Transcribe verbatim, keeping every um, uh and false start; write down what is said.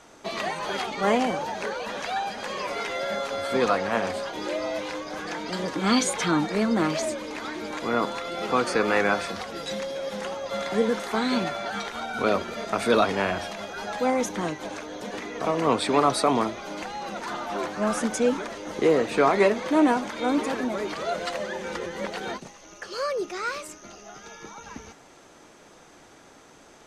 Well. I feel like nice. You look nice, Tom. Real nice. Well, Clark said maybe I should. You look fine. Well, I feel like nice. Where is Pug? I don't know. She went off somewhere. You want some tea? Yeah, sure. I get it. No, no. We'll only take a minute. Come on, you guys.